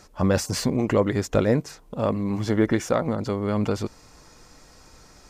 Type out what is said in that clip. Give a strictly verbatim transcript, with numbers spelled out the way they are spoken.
haben erstens ein unglaubliches Talent, ähm, muss ich wirklich sagen. Also wir haben da so